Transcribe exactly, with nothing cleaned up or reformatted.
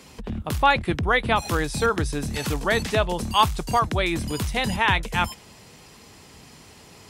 A fight could break out for his services if the Red Devils opt to part ways with Ten Hag after